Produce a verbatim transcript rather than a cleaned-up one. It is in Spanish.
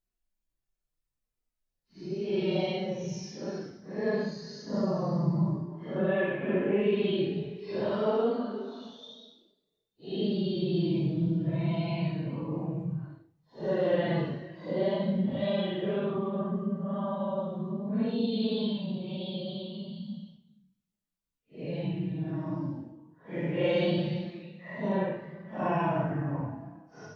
Siento perritos y me tenerlo mini que no cree captarlo.